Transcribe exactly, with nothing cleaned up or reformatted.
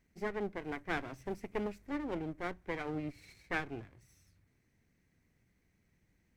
javen per la cara, sense que mostrara voluntat per a uixar-les.